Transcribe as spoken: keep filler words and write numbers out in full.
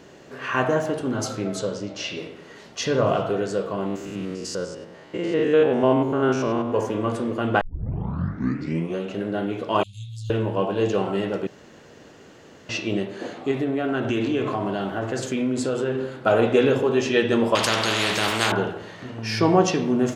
هدفتون از فیلمسازی چیه؟ چرا عبدالرضا کانی فیلم میسازه؟ ما میکنن شما با فیلماتون میخواین بدین یا اینکه نمیدونم یک آینه بذاریم مقابل جامعه و اینه. یه عده میگن نه دلیه، کاملا هر کس فیلم میسازه برای دل خودش، یه عده مخاطب داره یه عده نداره. شما چگونه